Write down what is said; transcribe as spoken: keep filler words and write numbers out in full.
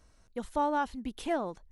You'll fall off and be killed.